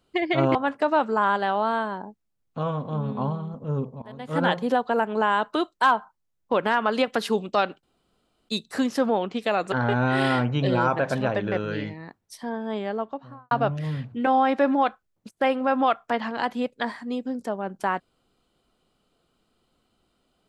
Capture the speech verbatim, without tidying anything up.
เพราะมันก็แบบลาแล้วว่าเออเอออืมอ๋อเอออ๋อและในเออแล้วขณะที่เรากำลังลาปุ๊บอ้าวหัวหน้ามาเรียกประชุมตอนอีกครึ่งชั่วโมงที่กำลังจะ อ่า ยิ่เอองล้าไปมันชอบเป็นกันใหญ่เลยแบบเนี้ยใช่แล้วเราก็พาอืแบบมนอยไปหมดเซ็งไปหมดไปทั้งอาทิตย์นะนี่เพิ่งจะวันจันทร์